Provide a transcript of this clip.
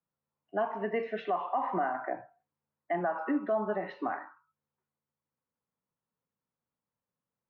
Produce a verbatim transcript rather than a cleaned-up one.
Laten we dit verslag afmaken en laat u dan de rest maar.